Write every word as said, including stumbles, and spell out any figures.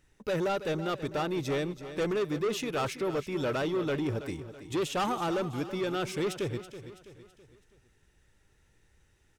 પહેલા તેમના પિતાની જેમ, તેમણે વિદેશી રાષ્ટ્રો વતી લડાઈઓ લડી હતી, જે શાહ આલમ દ્વિતીયના શ્રેષ્ઠ હિત